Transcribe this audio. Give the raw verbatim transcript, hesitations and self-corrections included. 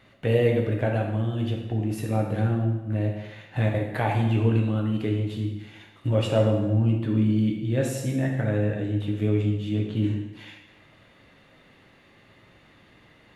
pega, Brincada Manja, Polícia e Ladrão, né? É, carrinho de rolimã ali que a gente gostava muito e, e assim, né, cara, a gente vê hoje em dia que